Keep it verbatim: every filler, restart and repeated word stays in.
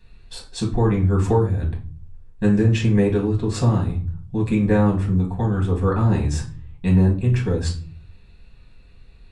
supporting her forehead, and then she made a little sigh, looking down from the corners of her eyes in an interest